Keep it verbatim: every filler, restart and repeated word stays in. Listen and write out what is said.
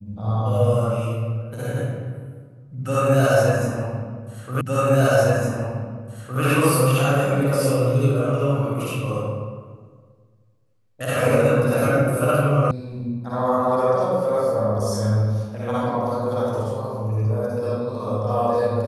اه. طيب. الدور ده اساسي. الدور ده اساسي. مفيش، بص، مفيش حد يحب يكسر الدنيا والكلام ده وما بياكلش خضار. احنا بجد بنتعامل بالفراخ من غير. مم. انا انا جربتها بالفراخ فعلا، بس يعني ان انا احط حاجه تانية تخفيها في الفيديوهات كده ممكن اقطعها وتعمل